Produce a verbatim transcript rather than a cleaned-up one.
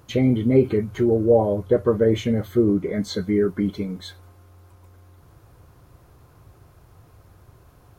chained naked to a wall, deprivation of food, and severe beatings.